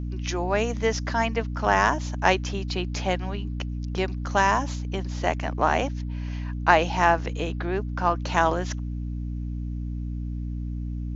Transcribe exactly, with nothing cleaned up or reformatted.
enjoy this kind of class, I teach a ten week GIMP class in Second Life. I have a group called Callus